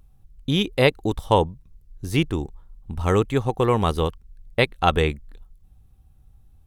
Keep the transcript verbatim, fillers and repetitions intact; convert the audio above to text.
ই এক উৎসৱ যিটো ভাৰতীয়সকলৰ মাজত এক আৱেগ।